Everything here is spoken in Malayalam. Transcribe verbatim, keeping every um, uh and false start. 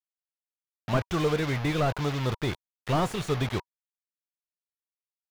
മറ്റുള്ളവരെ വിഡ്ഢികളാക്കുന്നത് നിർത്തി ക്ലാസ്സിൽ ശ്രദ്ധിക്കൂ.